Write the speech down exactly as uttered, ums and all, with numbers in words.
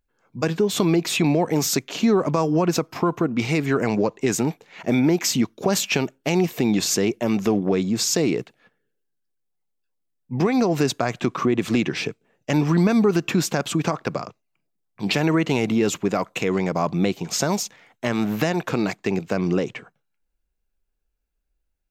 but it also makes you more insecure about what is appropriate behavior and what isn't, and makes you question anything you say and the way you say it. Bring all this back to creative leadership, and remember the two steps we talked about. Generating ideas without caring about making sense, and then connecting them later.